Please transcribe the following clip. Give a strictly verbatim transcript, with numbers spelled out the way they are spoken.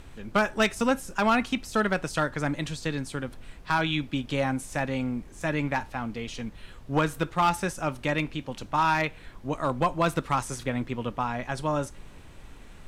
But like, so let's. I want to keep sort of at the start because I'm interested in sort of how you began setting setting that foundation. Was the process of getting people to buy, or what was the process of getting people to buy, as well as